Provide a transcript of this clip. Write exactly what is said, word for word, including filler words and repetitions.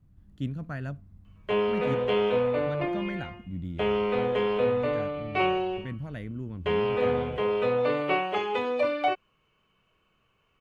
กินเข้าไปแล้วไม่กินมันก็ไม่หลับอยู่ดีจะเป็นเพราะอะไรไม่รู้มัน